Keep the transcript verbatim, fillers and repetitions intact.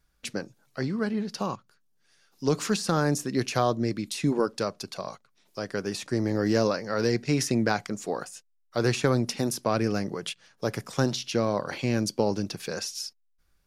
Are you ready to talk? Look for signs that your child may be too worked up to talk. Like, are they screaming or yelling? Are they pacing back and forth? Are they showing tense body language, like a clenched jaw or hands balled into fists?